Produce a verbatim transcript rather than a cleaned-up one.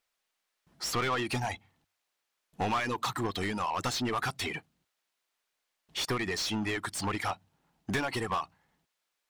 それはいけない。お前の覚悟というのは私に分かっている。一人で死んでゆくつもりか。でなければ、